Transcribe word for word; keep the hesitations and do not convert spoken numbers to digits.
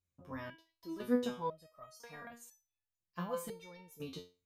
brand delivered to homes across Paris. Allison joins me to